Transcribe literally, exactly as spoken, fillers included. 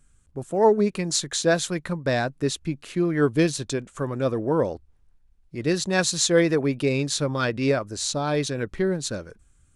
Before we can successfully combat this peculiar visitant from another world, it is necessary that we gain some idea of the size and appearance of it.